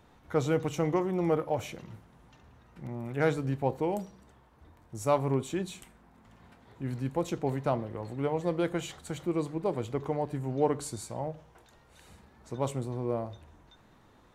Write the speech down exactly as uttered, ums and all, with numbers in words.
Każemy pociągowi numer osiem jechać do depotu, zawrócić i w depocie powitamy go. W ogóle można by jakoś coś tu rozbudować. Locomotive Worksy są. Zobaczmy, co to da.